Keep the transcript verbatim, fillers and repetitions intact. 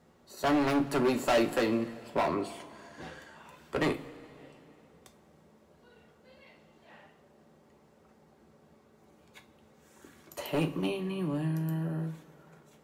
Something to be facing swans. But it take me anywhere